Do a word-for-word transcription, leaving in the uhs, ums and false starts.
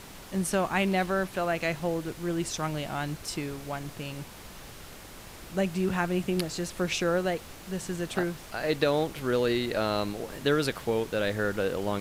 And so I never feel like I hold really strongly on to one thing. Like, do you have anything that's just for sure, like, this is the truth? I, I don't really. Um, there was a quote that I heard a, a long